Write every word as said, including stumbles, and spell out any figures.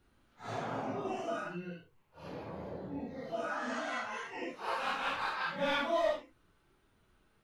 Gago!